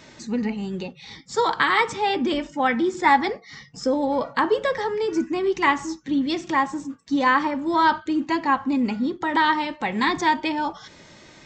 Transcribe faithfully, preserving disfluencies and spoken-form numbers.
रहेंगे। सो so, आज है डे फोर्टी सेवन। सो अभी तक हमने जितने भी क्लासेस प्रीवियस क्लासेस किया है वो अभी तक आपने नहीं पढ़ा है, पढ़ना चाहते हो